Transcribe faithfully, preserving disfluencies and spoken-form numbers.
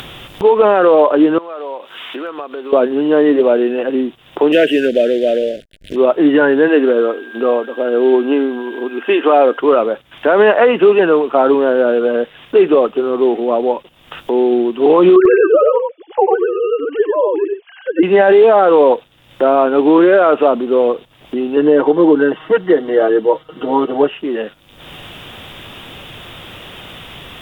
ကိုကတော့အရင်ကတော့ဒီဘက်မှာပဲသူကညဉ့်ညမ်းရေးတွေပါတယ်နဲ့အဲဒီဖုန်ကြရှင်တွေပါတော့ကတော့သူကအေဂျင့်တွေနဲ့ကြတော့တော့တခါဟိုညဟိုစိတ်ဆွားတော့ထိုးတာပဲဒါပေမဲ့အဲ့ဒီထိုးတဲ့တော့အခါတုန်းကလည်းပဲသိတော့ကျွန်တော်တို့ဟိုပါပေါ့ဟိုသဘောရိုးဒီနေရာတွေကတော့ဒါငကိုရဲအားစပြီးတော့ဒီနည်းနည်းဟိုဘက်ကိုလည်းစစ်တဲ့နေရာတွေပေါ့သဘောသဘောရှိတယ်